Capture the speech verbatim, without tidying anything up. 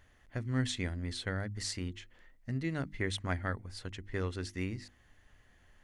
Have mercy on me, sir, I beseech, and do not pierce my heart with such appeals as these.